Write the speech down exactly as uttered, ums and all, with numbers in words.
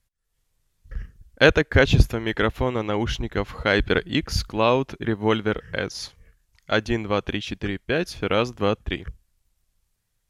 Это качество микрофона наушников HyperX Cloud Revolver S. один, два, три, четыре, пять, раз, два, три.